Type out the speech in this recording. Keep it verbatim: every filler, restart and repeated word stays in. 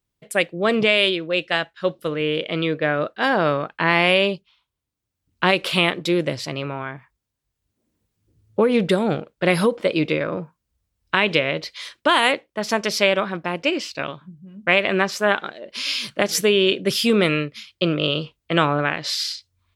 It's like one day you wake up, hopefully, and you go, oh, I, I can't do this anymore. Or you don't, but I hope that you do. I did, but that's not to say I don't have bad days still, mm-hmm. right? And that's the that's the the human in me, in all of us.